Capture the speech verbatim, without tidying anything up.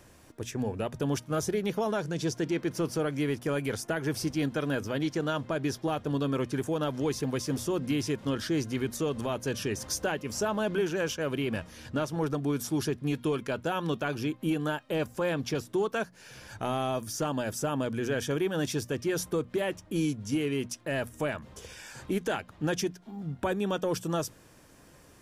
Почему? Да, потому что на средних волнах на частоте пятьсот сорок девять килогерц, также в сети интернет. Звоните нам по бесплатному номеру телефона восемь восемьсот десять ноль шесть девятьсот двадцать шесть. Кстати, в самое ближайшее время нас можно будет слушать не только там, но также и на эф эм-частотах. А в самое, в самое ближайшее время на частоте сто пять и девять эф эм. Итак, значит, помимо того, что нас